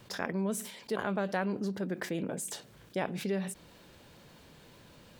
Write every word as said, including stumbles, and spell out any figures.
tragen muss, der aber dann super bequem ist. Ja, wie viele hast du?